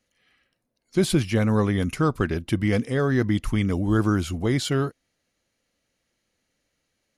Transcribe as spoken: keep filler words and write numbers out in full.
This is generally interpreted to be an area between the rivers Weser